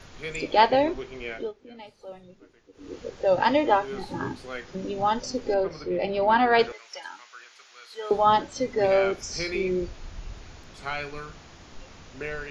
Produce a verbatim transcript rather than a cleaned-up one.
Together, you'll see a nice flowing movement. So under document map, you want to go to, and you'll want to write this down. You'll want to go to Tyler, Mary.